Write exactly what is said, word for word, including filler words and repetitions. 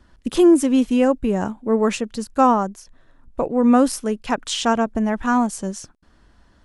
The kings of Ethiopia were worshipped as gods, but were mostly kept shut up in their palaces.